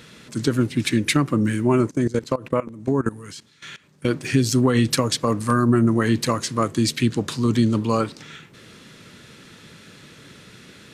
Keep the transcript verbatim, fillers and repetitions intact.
The difference between Trump and me, one of the things I talked about on the border was that his, the way he talks about vermin, the way he talks about these people polluting the blood.